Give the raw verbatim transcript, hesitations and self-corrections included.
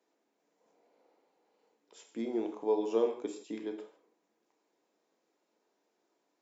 спиннинг волжанка стилет